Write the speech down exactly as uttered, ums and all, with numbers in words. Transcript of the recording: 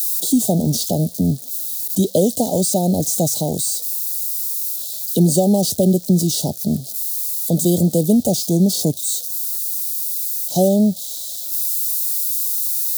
Kiefern umstanden, die älter aussahen als das Haus. Im Sommer spendeten sie Schatten und während der Winterstürme Schutz. Helen